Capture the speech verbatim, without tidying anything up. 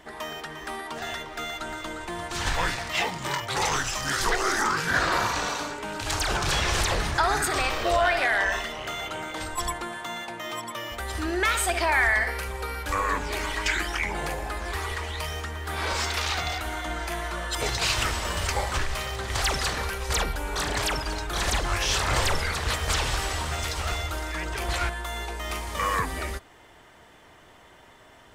Ultimate Warrior. Massacre.